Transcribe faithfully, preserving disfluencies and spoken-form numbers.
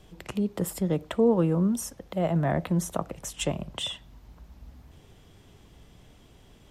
Mitglied des Direktoriums der American Stock Exchange.